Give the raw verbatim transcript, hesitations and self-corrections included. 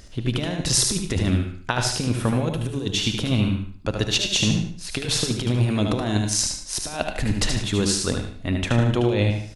He began to speak to him, asking from what village he came, but the Chechen, scarcely giving him a glance, spat contemptuously and turned away.